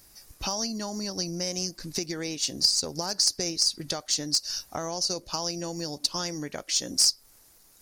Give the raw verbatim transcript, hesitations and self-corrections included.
polynomially many configurations, so log space reductions are also polynomial time reductions.